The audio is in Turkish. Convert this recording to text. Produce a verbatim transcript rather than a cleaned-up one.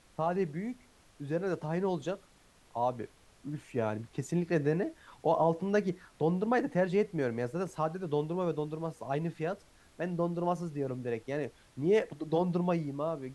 Sade büyük. Üzerine de tahin olacak. Abi üf yani kesinlikle dene. O altındaki dondurmayı da tercih etmiyorum ya. Zaten sade de dondurma ve dondurmasız aynı fiyat. Ben dondurmasız diyorum direkt. Yani niye dondurma yiyeyim abi?